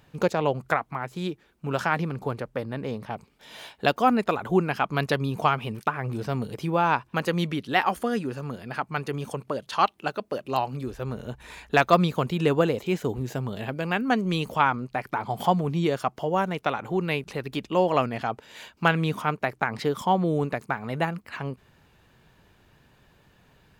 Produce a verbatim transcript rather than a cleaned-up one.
ก็จะลงกลับมาที่มูลค่าที่มันควรจะเป็นนั่นเองครับแล้วก็ในตลาดหุ้นนะครับมันจะมีความเห็นต่างอยู่เสมอที่ว่ามันจะมีบิดและออฟเฟอร์อยู่เสมอนะครับมันจะมีคนเปิดช็อตแล้วก็เปิดลองอยู่เสมอแล้วก็มีคนที่เลเวอเรจที่สูงอยู่เสมอครับดังนั้นมันมีความแตกต่างของข้อมูลที่เยอะครับเพราะว่าในตลาดหุ้นในเศรษฐกิจโลกเราเนี่ยครับมันมีความแตกต่างเชิงข้อมูลแตกต่างในด้านทาง